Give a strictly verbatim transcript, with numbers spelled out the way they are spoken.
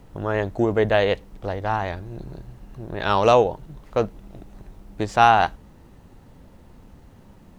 ทำไมอย่างกูไปไดเอทอะไรได้อะไม่เอาแล้วก็พิซซ่า